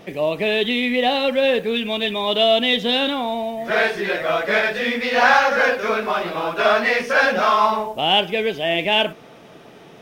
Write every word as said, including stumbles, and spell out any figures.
Quand que du village, tout le monde m'a donné ce nom. Je suis le coq du village, tout le monde m'a donné ce nom. Parce que je sais car